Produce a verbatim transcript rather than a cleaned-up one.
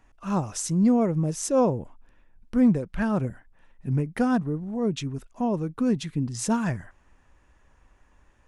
Ah, Señor of my soul, bring that powder, and may God reward you with all the good you can desire."